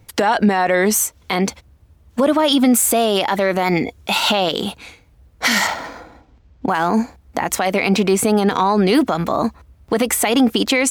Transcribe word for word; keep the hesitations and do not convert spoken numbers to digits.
that matters. And what do I even say other than, hey? Well, that's why they're introducing an all-new Bumble, with exciting features